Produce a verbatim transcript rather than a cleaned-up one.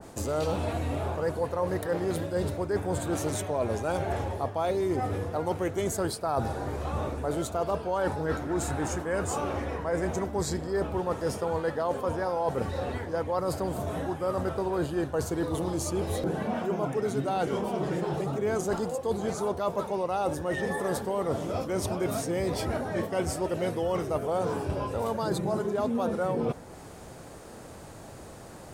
Para encontrar um mecanismo de a gente poder construir essas escolas, né? A P A I, ela não pertence ao Estado, mas o Estado apoia com recursos, investimentos, mas a gente não conseguia, por uma questão legal, fazer a obra. E agora nós estamos mudando a metodologia em parceria com os municípios. E uma curiosidade, tem crianças aqui que todos os dias se deslocavam para Colorado, imagina o transtorno, crianças com deficiente, tem que ficar de deslocamento do ônibus, da van. Então é uma escola de alto padrão.